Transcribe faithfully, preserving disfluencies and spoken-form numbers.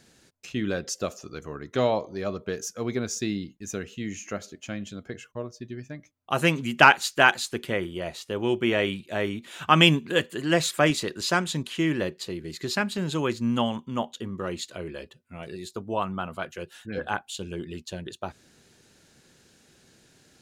Q L E D stuff that they've already got, the other bits. Are we going to see, is there a huge drastic change in the picture quality, do we think? I think that's that's the key, yes. There will be a, a I mean, let's face it, the Samsung Q L E D T Vs, because Samsung has always non, not embraced OLED, right? It's the one manufacturer yeah. that absolutely turned its back.